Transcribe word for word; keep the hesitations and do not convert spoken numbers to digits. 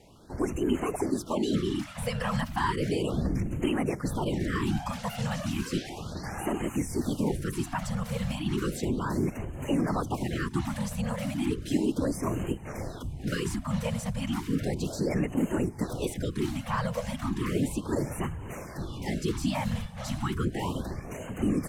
Ultimi prezzi disponibili. Sembra un affare, vero? Prima di acquistare online, conta fino a dieci. Sempre più siti truffa si spacciano per veri negozi online. E una volta pagato potresti non rivedere più i tuoi soldi. Vai su contienesaperlo punto a g c m punto i t e scopri il decalogo per comprare in sicurezza. A G C M ci puoi contare.